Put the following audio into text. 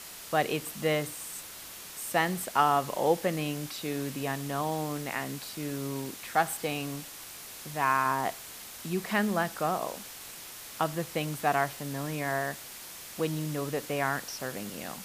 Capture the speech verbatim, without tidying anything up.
but it's this sense of opening to the unknown and to trusting that you can let go of the things that are familiar when you know that they aren't serving you.